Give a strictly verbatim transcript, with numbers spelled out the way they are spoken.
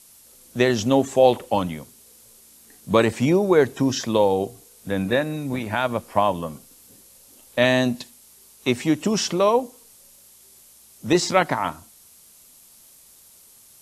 there's no fault on you. But if you were too slow, then then we have a problem. And if you're too slow, this rak'ah